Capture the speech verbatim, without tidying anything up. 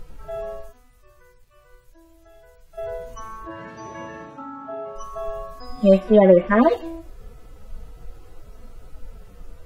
Here, here, right?